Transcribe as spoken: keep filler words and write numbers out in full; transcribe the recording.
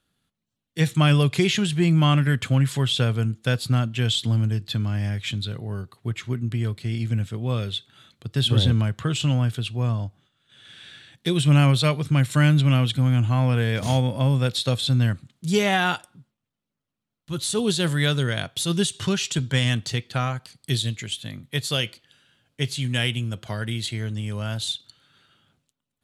If my location was being monitored twenty-four seven, that's not just limited to my actions at work, which wouldn't be okay even if it was. But this was right. in my personal life as well. It was when I was out with my friends, when I was going on holiday, all, all of that stuff's in there. Yeah, but so is every other app. So this push to ban TikTok is interesting. It's like it's uniting the parties here in the U S